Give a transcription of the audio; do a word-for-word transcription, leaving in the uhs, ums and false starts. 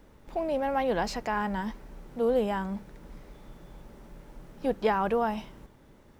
พรุ่งนี้มันมาอยู่ราชการนะรู้หรือยังหยุดยาวด้วย